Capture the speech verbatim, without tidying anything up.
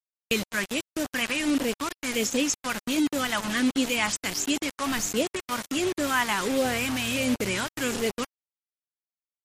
El proyecto prevé un recorte de seis por ciento a la UNAM y de hasta siete coma siete por ciento a la U A M, entre otros recortes.